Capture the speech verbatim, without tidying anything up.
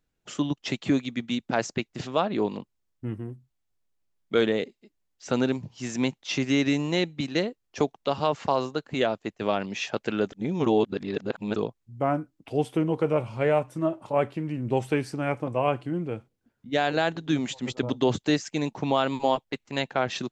yoksulluk çekiyor gibi bir perspektifi var ya onun. Hı hı. Böyle sanırım hizmetçilerine bile çok daha fazla kıyafeti varmış, hatırladım değil mi? Roğdali'de o. Ben Tolstoy'un o kadar hayatına hakim değilim. Dostoyevski'nin hayatına daha hakimim de. Yerlerde duymuştum işte bu Dostoyevski'nin kumar muhabbetine karşılık